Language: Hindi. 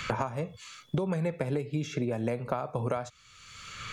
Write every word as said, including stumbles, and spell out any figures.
रहा है। दो महीने पहले ही श्री अलैंका बहुराष्ट्रीय